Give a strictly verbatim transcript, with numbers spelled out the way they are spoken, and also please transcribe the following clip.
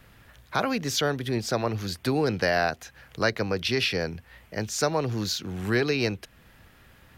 How do we discern between someone who's doing that like a magician and someone who's really in